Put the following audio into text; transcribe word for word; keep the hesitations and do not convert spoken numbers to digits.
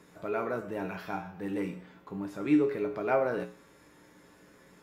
palabras de alajá, de ley, como es sabido que la palabra de